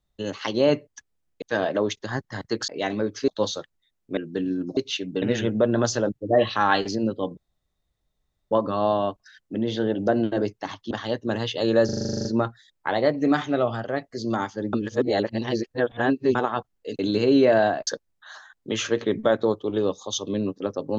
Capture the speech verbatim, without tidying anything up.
الحاجات انت لو اجتهدت هتكسب، يعني ما بتفيد تصل بالماتش. بنشغل امم. بالنا مثلا بلائحه عايزين نطبقها، بنشغل بالنا بالتحكيم، حاجات ملهاش اي لازمه. على قد ما احنا لو هنركز مع فريق اللي فات، يعني احنا عايزين ننتج ملعب اللي هي مش فكره بقى تقعد تقول لي ده خصم منه ثلاثة